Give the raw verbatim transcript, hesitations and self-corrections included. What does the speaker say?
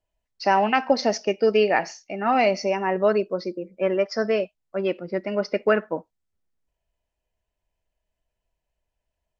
O sea, una cosa es que tú digas, ¿no? Eh, se llama el body positive, el hecho de, oye, pues yo tengo este cuerpo